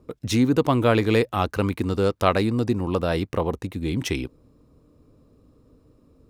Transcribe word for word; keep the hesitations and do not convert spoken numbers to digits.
ജീവിതപങ്കാളികളെ ആക്രമിക്കുന്നത് തടയുന്നതിനുള്ളതായി പ്രവർത്തിക്കുകയും ചെയ്യും.